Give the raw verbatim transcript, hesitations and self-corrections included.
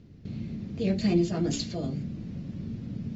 The airplane is almost full.